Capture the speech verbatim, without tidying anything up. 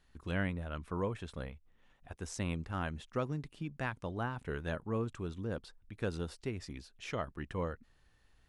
glaring at him ferociously, at the same time struggling to keep back the laughter that rose to his lips because of Stacy's sharp retort.